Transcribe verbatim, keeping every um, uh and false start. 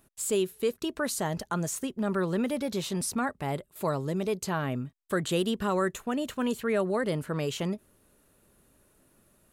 Save fifty percent on the Sleep Number limited edition smart bed for a limited time. For J D Power twenty twenty-three award information,